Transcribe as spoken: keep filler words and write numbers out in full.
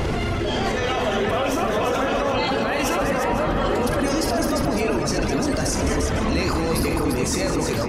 Los periodistas nos pudieron hacer preguntas, lejos de convencernos de la